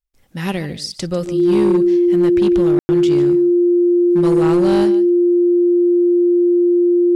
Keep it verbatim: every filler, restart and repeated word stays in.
matters to both you and the people around you. Malala